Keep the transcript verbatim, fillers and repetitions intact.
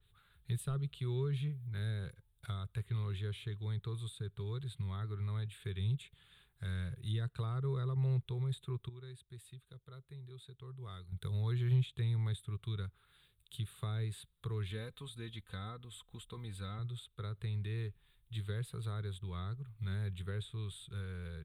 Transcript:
A gente sabe que hoje, né, a tecnologia chegou em todos os setores, no agro não é diferente, é, e a Claro ela montou uma estrutura específica para atender o setor do agro. Então hoje a gente tem uma estrutura que faz projetos dedicados, customizados para atender diversas áreas do agro, né, diversos, é,